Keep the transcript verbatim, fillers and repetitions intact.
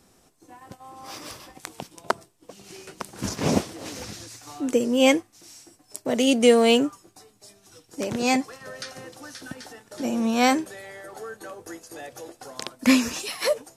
Damien, what are you doing? Damien? Damien? Damien?